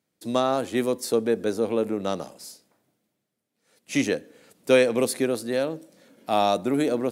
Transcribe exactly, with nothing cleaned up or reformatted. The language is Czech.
má život v sobě bez ohledu na nás. Čiže to je obrovský rozdíl. A druhý obrovský